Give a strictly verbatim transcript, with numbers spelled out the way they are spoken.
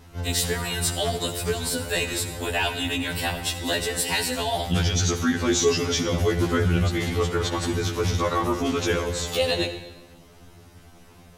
Experience all the thrills of Vegas without leaving your couch. Legends has it all. Legends is a free-to-play social casino. Void for prohibited and must be used responsibly. Visit legends dot com for full details. Get in it.